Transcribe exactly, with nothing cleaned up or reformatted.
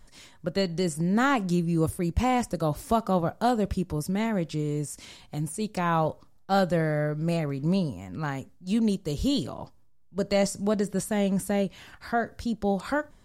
But that does not give you a free pass to go fuck over other people's marriages and seek out other married men. Like, you need to heal. But that's, what does the saying say? Hurt people hurt.